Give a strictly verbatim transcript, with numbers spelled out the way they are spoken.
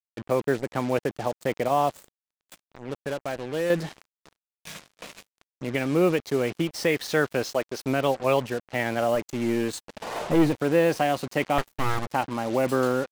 pokers that come with it to help take it off. Lift it up by the lid. You're going to move it to a heat-safe surface like this metal oil drip pan that I like to use. I use it for this. I also take off on top of my Weber